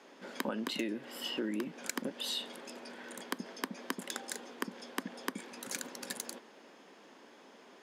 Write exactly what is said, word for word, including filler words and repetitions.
One, two, three. Whoops.